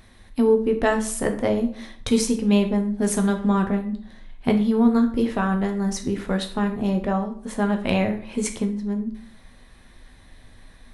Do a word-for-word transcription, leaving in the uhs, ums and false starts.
"It will be best," said they, "to seek Mabon, the son of Modron, and he will not be found unless we first find Eadel, the son of Aer, his kinsman."